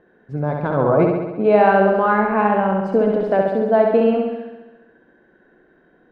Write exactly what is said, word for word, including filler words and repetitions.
Isn't that kind of right? Yeah, Lamar had um, two interceptions that game.